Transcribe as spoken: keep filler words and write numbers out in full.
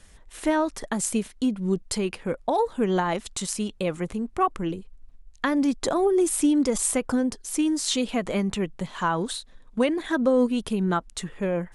felt as if it would take her all her life to see everything properly. And it only seemed a second since she had entered the house when Habogi came up to her